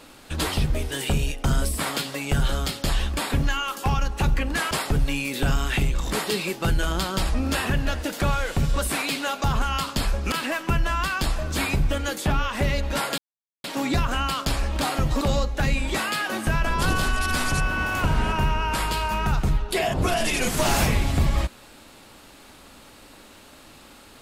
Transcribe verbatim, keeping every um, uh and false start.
कुछ भी नहीं आसान यहाँ, थकना और थकना अपनी राहें खुद ही बना। मेहनत कर पसीना बहा, रहे मना जीत न चाहे कर तू यहाँ, कर खुद तैयार जरा। Get ready to fight.